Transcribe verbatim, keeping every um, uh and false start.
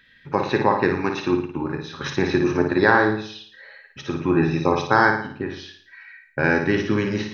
Pode ser qualquer uma de estruturas, resistência dos materiais, estruturas isostáticas, desde o início